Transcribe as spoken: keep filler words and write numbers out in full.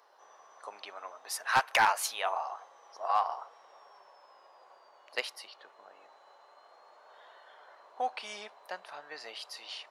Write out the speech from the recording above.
Komm, gehen wir noch mal ein bisschen Hartgas hier. So. sechzig dürfen wir hier. Okay, dann fahren wir sechzig.